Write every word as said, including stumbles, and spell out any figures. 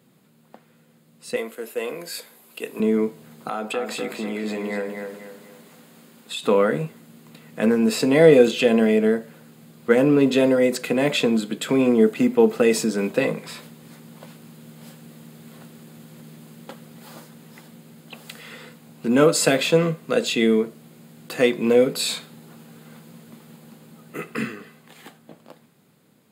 Same for things. Get new objects you can use in your story. And then the scenarios generator randomly generates connections between your people, places, and things. The notes section lets you type notes